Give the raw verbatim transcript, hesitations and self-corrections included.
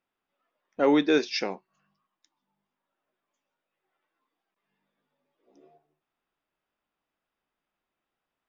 Awi-d ad eččeɣ!